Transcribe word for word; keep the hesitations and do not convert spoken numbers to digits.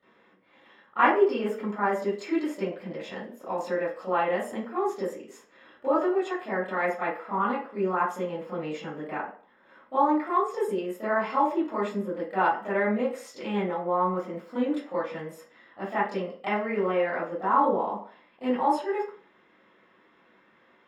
I B D is comprised of two distinct conditions, ulcerative colitis and Crohn's disease, both of which are characterized by chronic relapsing inflammation of the gut. While in Crohn's disease, there are healthy portions of the gut that are mixed in along with inflamed portions affecting every layer of the bowel wall, in ulcerative